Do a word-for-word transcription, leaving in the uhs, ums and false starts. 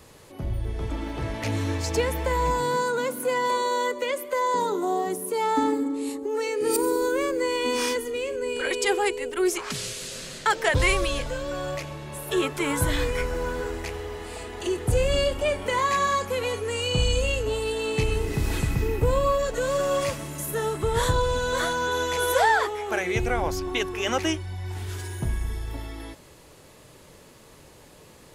Що сталося, те сталося, минуле не змінити. Прощавайте, друзі. Академія. І ти, Зак. І тільки так віднині буду з собою. Зак! Привіт, Роуз. Підкинути?